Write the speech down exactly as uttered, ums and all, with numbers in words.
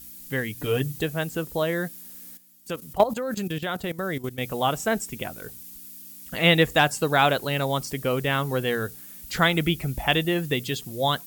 very good defensive player. So Paul George and DeJounte Murray would make a lot of sense together. And if that's the route Atlanta wants to go down, where they're trying to be competitive, they just want